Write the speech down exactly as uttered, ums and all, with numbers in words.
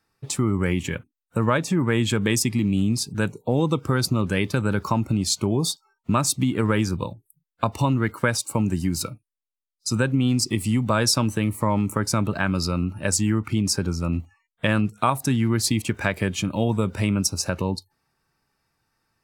to erasure. The right to erasure basically means that all the personal data that a company stores must be erasable upon request from the user. So that means if you buy something from, for example, Amazon as a European citizen, and after you received your package and all the payments are settled,